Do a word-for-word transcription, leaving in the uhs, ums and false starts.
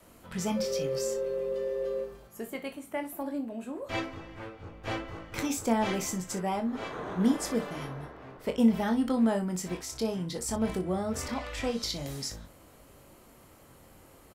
Representatives. Société Cristal, Sandrine, bonjour. Cristal listens to them, meets with them, for invaluable moments of exchange at some of the world's top trade shows